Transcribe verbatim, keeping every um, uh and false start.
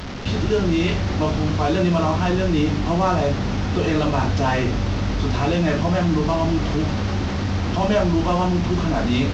เรื่องนี้มาคุมไฟเรื่องนี้มาร้องไห้เรื่องนี้เพราะว่าอะไรตัวเองลำบากใจสุดท้ายเรื่องไงพ่อแม่มึงรู้ป่ะว่ามึงทุกข์พ่อแม่มึงรู้ป่ะว่ามึงทุกข์ขนาดนี้